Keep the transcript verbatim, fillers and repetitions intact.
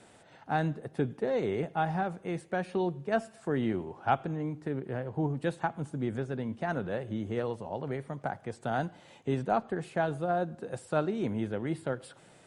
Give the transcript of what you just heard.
And today I have a special guest for you, happening to, uh, who just happens to be visiting Canada. He hails all the way from Pakistan. He's Doctor Shahzad Salim. He's a research